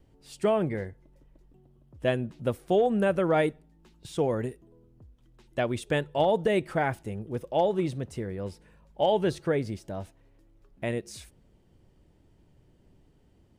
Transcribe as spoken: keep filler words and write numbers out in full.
stronger than the full netherite sword that we spent all day crafting with all these materials, all this crazy stuff, and it's